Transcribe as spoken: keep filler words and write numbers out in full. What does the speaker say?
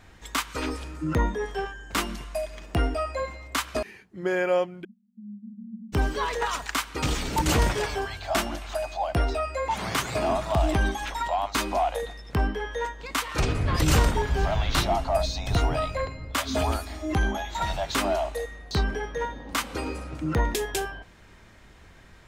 Man, I'm line up. Recon ready for deployment. U A V online. Bomb spotted. Friendly Shock R C is ready. Nice work. Be ready for the next round.